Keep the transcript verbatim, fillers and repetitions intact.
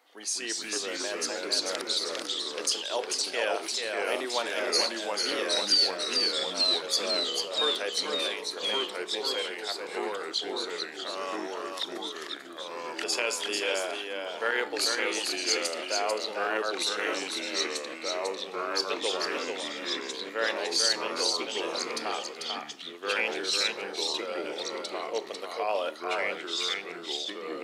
Received for the Manhattan service. It's an Elton Kell ninety-one S. It's a prototype setting for prototype setting. This has the uh, variable speed sixty thousand variable speed sixty thousand spindle on it. It's a very nice spindle on the top. Changer spindle on the top. Open the collet. Changer spindle.